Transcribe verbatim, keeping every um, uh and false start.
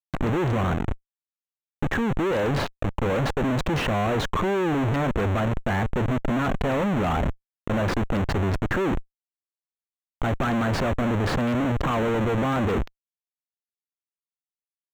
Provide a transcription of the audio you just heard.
It is lying. The truth is, of course, that Mister Shaw is cruelly hampered by the fact that he cannot tell any lie unless he thinks it is the truth. I find myself under the same intolerable bondage.